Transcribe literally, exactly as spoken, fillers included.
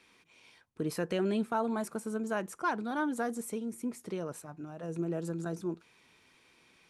Por isso até eu nem falo mais com essas amizades. Claro, não eram amizades assim, cinco estrelas, sabe? Não eram as melhores amizades do mundo.